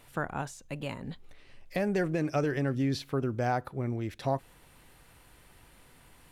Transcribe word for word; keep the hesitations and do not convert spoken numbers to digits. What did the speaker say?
for us again. And there have been other interviews further back when we've talked